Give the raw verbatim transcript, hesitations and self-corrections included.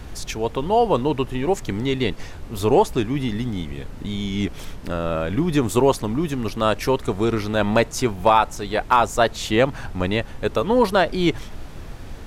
с чего-то нового, но до тренировки мне лень. Взрослые люди ленивее. И э, людям, взрослым людям нужна четко выраженная мотивация. А зачем мне это нужно? И